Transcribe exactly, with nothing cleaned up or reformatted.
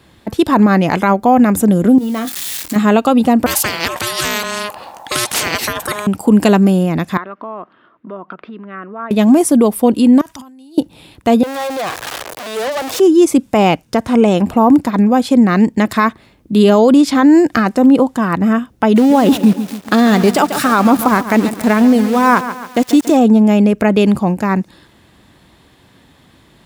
ที่ผ่านมาเนี่ยเราก็นำเสนอเรื่องนี้นะนะคะแล้วก็มีการประสานคุณกะละแมนะคะแล้วก็บอกกับทีมงานว่ายังไม่สะดวกโฟนอินนะตอนนี้แต่ยังไงเนี่ยเดี๋ยววันที่ยี่สิบแปดจะแถลงพร้อมกันว่าเช่นนั้นนะคะเดี๋ยวดิฉันอาจจะมีโอกาสนะคะไปด้วยอ่าเดี๋ยวจะเอาข่าวมาฝากกันอีกครั้งนึงว่าจะชี้แจงยังไงในประเด็นของการ